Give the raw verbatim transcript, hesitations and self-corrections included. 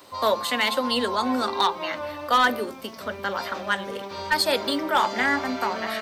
ตกใช่ไหมช่วงนี้หรือว่าเหงื่อออกเนี่ยก็อยู่ติดทนตลอดทั้งวันเลยมาเชดดิ้งกรอบหน้ากันต่อนะคะ